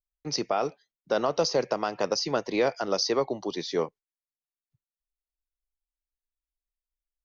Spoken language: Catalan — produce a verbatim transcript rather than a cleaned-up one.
principal denota certa manca de simetria en la seva composició.